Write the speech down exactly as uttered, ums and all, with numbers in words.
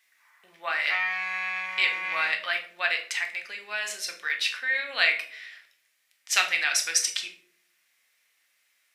what it was, like what it technically was as a bridge crew, like something that was supposed to keep